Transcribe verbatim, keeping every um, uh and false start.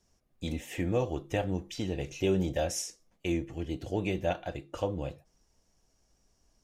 Il fut mort aux Thermopyles avec Léonidas, et eut brûlé Drogheda avec Cromwell.